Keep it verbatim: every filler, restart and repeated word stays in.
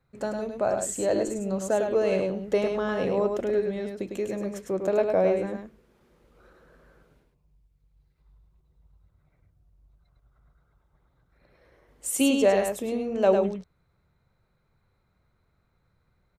estando imparciales y no salgo de un tema, de otro. Dios mío, estoy que se me explota la cabeza. Sí, ya estoy en la última.